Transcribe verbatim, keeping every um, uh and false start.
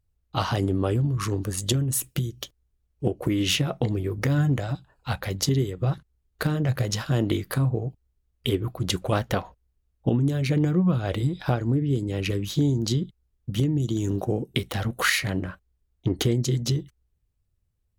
ahanyuma y'omujumbuzi John Speke okwija omu Uganda akagireeba kandi akagihandiikaho ebikugikwataho. Omu nyanja Narubaare harimu ebyenyanja byingi by'emiringo etarikushushana nk'engyegye,